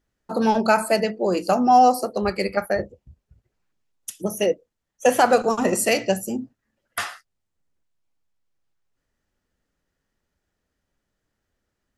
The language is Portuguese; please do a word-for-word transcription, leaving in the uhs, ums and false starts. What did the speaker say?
tomar um café depois. Almoça, toma aquele café. Você, você sabe alguma receita assim?